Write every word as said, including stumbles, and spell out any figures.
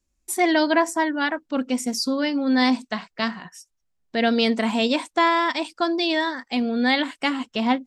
Se logra salvar porque se sube en una de estas cajas. Pero mientras ella está escondida en una de las cajas que es al